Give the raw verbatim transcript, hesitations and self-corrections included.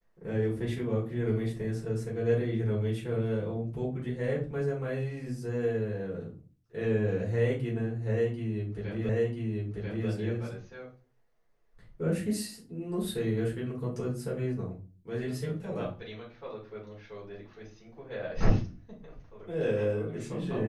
Aí o festival que geralmente tem essa, essa galera aí, geralmente é um pouco de rap, mas é mais é, é, reggae, né? Reggae, M P B, Venta, reggae, M P B às Ventania vezes. apareceu? Eu acho que, esse- não sei, eu acho que ele não cantou dessa vez não. Mas ele Eu sempre tá tenho uma lá. prima que falou que foi num show dele que foi cinco reais. Ela falou que, tipo, É, desse jeito.